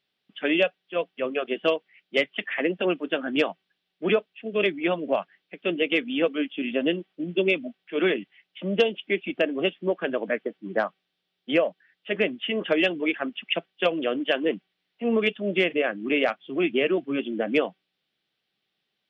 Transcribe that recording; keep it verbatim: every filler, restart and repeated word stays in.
전략적 영역에서 예측 가능성을 보장하며 무력 충돌의 위험과 핵전쟁의 위협을 줄이려는 공동의 목표를 진전시킬 수 있다는 것에 주목한다고 밝혔습니다. 이어 최근 신전략무기 감축 협정 연장은 핵무기 통제에 대한 우리의 약속을 예로 보여준다며